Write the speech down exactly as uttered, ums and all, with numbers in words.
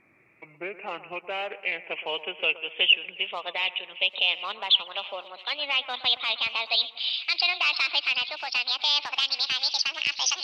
به تنها در ارتفاعات سایکلوس شهودی واقع در جنوب کرمان و شمال هرمزگان رگبارهای پراکنده داریم. همچنان در شهرهای صنعتی و پرجمعیت واقع در نیمه غربی کشور هم افزایش